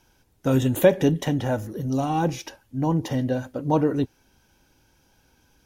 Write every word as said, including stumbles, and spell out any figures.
Those infected tend to have enlarged, non-tender but moderately